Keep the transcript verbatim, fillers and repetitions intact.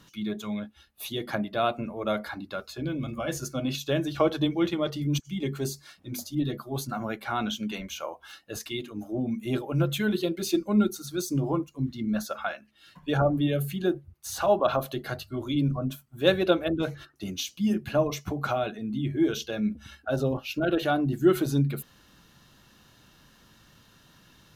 Spieledschungel. Vier Kandidaten oder Kandidatinnen, man weiß es noch nicht, stellen sich heute dem ultimativen Spielequiz im Stil der großen amerikanischen Gameshow. Es geht um Ruhm, Ehre und natürlich ein bisschen unnützes Wissen rund um die Messehallen. Wir haben wieder viele zauberhafte Kategorien und wer wird am Ende den Spielplausch-Pokal in die Höhe stemmen? Also schnallt euch an, die Würfel sind gefallen.